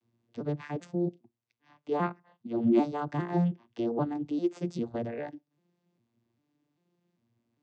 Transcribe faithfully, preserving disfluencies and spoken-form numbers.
就被排除。第二，永远要感恩给我们第一次机会的人。